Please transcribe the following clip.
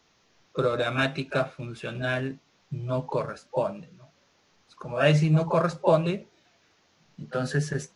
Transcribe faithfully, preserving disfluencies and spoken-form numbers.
programática funcional no corresponde, ¿no? Como va a decir no corresponde, entonces